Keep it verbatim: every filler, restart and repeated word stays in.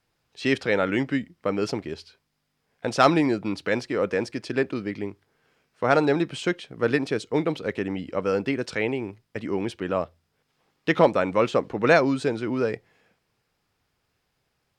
Cheftræner Lyngby var med som gæst. Han sammenlignede den spanske og danske talentudvikling, for han har nemlig besøgt Valencias ungdomsakademi og været en del af træningen af de unge spillere. Det kom der en voldsomt populær udsendelse ud af,